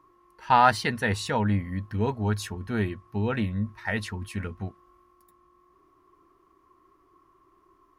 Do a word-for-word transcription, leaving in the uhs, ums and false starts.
他现在效力于德国球队柏林排球俱乐部。